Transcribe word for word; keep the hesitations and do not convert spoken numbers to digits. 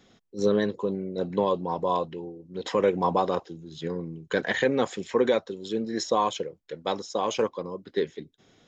زمان كنا بنقعد مع بعض وبنتفرج مع بعض على التلفزيون، وكان اخرنا في الفرجه على التلفزيون دي الساعه عشرة، كان بعد الساعه عشرة قنوات بتقفل.